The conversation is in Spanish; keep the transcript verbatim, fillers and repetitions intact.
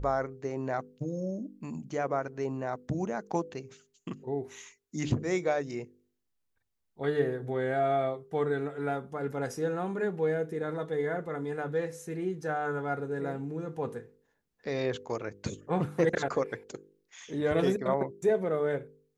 Yabardenapu, Yabardenapura Cote Uf. y C. Galle. Oye, voy a, por el, la- el parecido del nombre, voy a tirarla a pegar. Para mí es la B, Sri Mude Pote. Es correcto, Oh, es mira, correcto. yo no sé Es si que lo vamos, conocía, pero a ver.